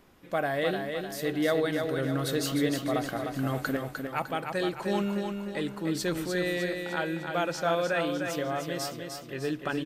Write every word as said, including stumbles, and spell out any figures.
Para él, para él sería bueno, pero no sé si viene para acá, no creo. creo Aparte el Kun, el Kun se fue al Barça ahora y se va a Messi, es el pánico.